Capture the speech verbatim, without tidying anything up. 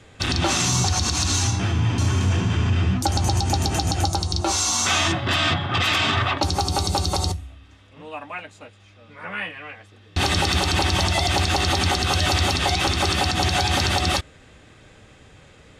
Ну нормально, кстати. Нормально, нормально.